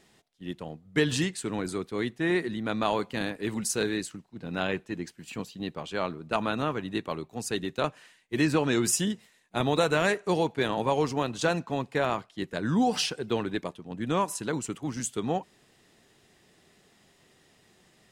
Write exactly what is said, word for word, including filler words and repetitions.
qu'il est en Belgique, selon les autorités. L'imam marocain est, vous le savez, sous le coup d'un arrêté d'expulsion signé par Gérald Darmanin, validé par le Conseil d'État, et désormais aussi un mandat d'arrêt européen. On va rejoindre Jeanne Cancard, qui est à Lourches, dans le département du Nord. C'est là où se trouve justement